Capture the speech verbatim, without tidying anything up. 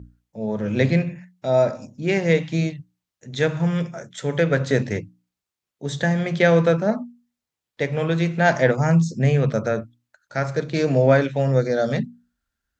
और लेकिन अ, ये है कि जब हम छोटे बच्चे थे, उस टाइम में क्या होता था, टेक्नोलॉजी इतना एडवांस नहीं होता था, खास करके मोबाइल फ़ोन वगैरह में।